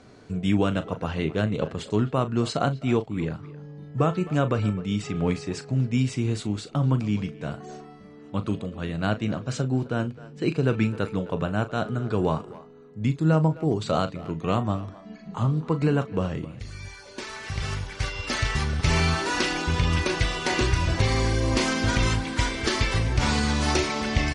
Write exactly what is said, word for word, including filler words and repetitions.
Hindi wa nakapahiga ni Apostol Pablo sa Antioquia. Bakit nga ba hindi si Moises kung di si Jesus ang magliligtas? Matutunghayan natin ang kasagutan sa ikalabing tatlong kabanata ng Gawa. Dito lamang po sa ating programang Ang Paglalakbay.